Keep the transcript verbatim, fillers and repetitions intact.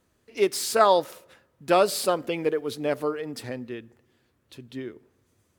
itself does something that it was never intended to do.